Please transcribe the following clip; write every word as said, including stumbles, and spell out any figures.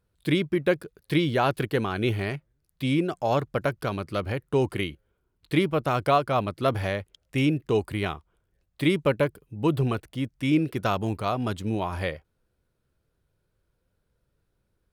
تریپٹک ترییاتر کے معنی ہیں تین اور پٹک کا مطلب ہے ٹوکری، تریپتاکا کا مطلب ہے تین ٹوکریاں، تریپٹک بدھ مت کی تین کتابوں کا مجموعہ ہے۔